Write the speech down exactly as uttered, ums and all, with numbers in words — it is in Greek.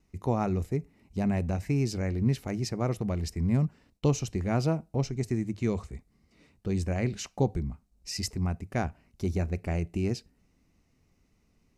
άλοθη για να ενταθεί η Ισραηλινή σφαγή σε βάρος των Παλαιστινίων τόσο στη Γάζα όσο και στη Δυτική Όχθη. Το Ισραήλ σκόπιμα, συστηματικά και για δεκαετίες